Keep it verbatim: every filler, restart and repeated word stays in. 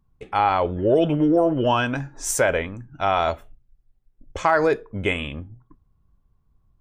uh, World War One setting, uh, pilot game.